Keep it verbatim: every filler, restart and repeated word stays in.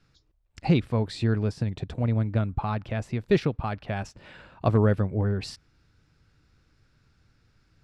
Hey, folks, you're listening to twenty-one Gun Podcast, the official podcast of Irreverent Warriors.